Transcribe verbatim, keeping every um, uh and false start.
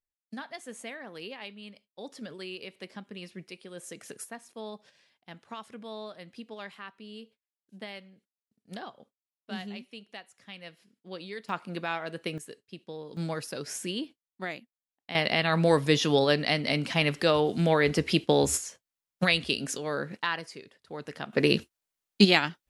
Not necessarily. I mean, ultimately, if the company is ridiculously successful and profitable and people are happy, then no. But mm-hmm. I think that's kind of what you're talking about are the things that people more so see. Right. And, and are more visual and, and, and kind of go more into people's rankings or attitude toward the company. Yeah.